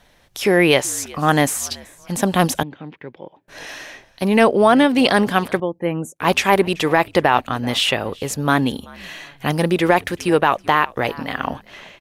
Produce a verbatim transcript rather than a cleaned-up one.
curious, honest, and sometimes uncomfortable. And you know, one of the uncomfortable things I try to be direct about on this show is money. And I'm going to be direct with you about that right now.